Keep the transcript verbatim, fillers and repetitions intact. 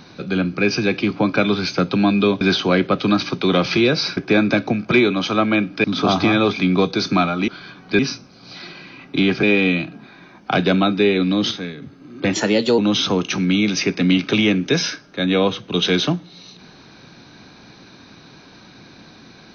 de la empresa, ya que Juan Carlos está tomando desde su iPad unas fotografías. Efectivamente han cumplido, no solamente sostiene Ajá. los lingotes Maralí y eh, allá más de unos eh, pensaría yo unos ocho mil, siete mil clientes que han llevado su proceso.